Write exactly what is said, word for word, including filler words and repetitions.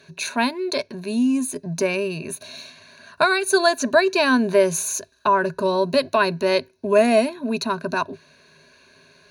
Trend these days. All right, so let's break down this article bit by bit where we talk about